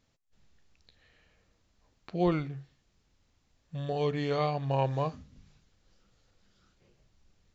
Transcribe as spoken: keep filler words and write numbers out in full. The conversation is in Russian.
поль мориа мама